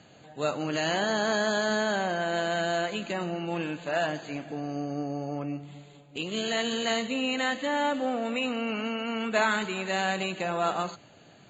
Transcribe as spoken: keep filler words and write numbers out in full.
وأولئك هم الفاسقون إلا الذين تابوا من بعد ذلك وأصلحوا